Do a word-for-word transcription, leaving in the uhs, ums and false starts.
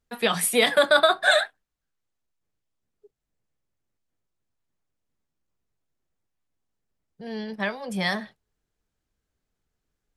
表现。嗯，反正目前